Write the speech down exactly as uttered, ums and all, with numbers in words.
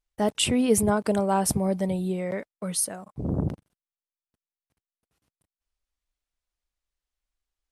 That tree is not gonna last more than a year or so.